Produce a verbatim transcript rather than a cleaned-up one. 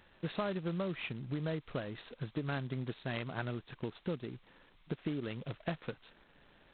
The side of emotion we may place as demanding the same analytical study, the feeling of effort.